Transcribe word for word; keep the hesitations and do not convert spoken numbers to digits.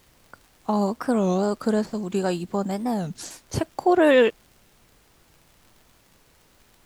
어, 그러, 그래서 우리가 이번에는 체코를